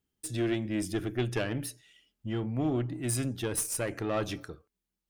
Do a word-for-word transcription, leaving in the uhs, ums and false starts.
during these difficult times, your mood isn't just psychological.